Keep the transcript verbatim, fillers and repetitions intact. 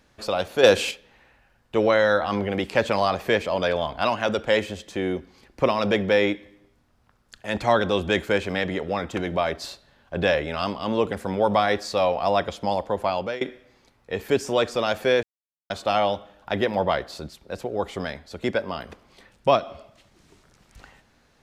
that I fish to where I'm going to be catching a lot of fish all day long. I don't have the patience to put on a big bait and target those big fish and maybe get one or two big bites a day. You know, I'm, I'm looking for more bites, so I like a smaller profile bait. It fits the lakes that I fish, my style, I get more bites. It's, that's what works for me, so keep that in mind. But